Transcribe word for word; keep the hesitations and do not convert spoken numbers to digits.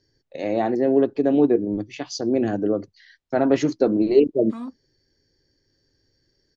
يعني زي ما بقول لك كده مودرن، ما فيش احسن منها دلوقتي. فانا بشوف طب ليه؟ اه.